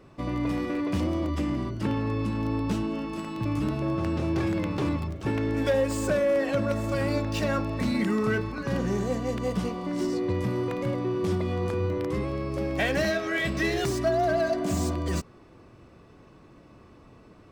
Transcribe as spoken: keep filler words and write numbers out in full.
They say everything can't be replaced, and every distance